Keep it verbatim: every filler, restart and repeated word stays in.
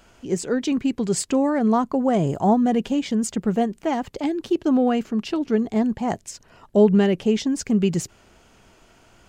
is urging people to store and lock away all medications to prevent theft and keep them away from children and pets. Old medications can be disposed